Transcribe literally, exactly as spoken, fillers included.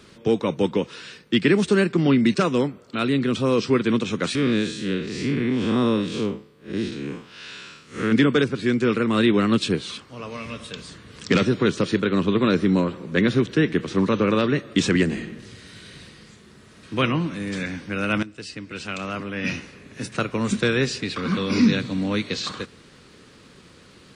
poco a poco. Y queremos tener como invitado a alguien que nos ha dado suerte en otras ocasiones. Florentino Pérez, presidente del Real Madrid. Buenas noches. Hola, buenas noches. Gracias por estar siempre con nosotros cuando decimos, véngase usted, que pasar un rato agradable, y se viene. Bueno, eh, verdaderamente siempre es agradable estar con ustedes y sobre todo un día como hoy que es especial.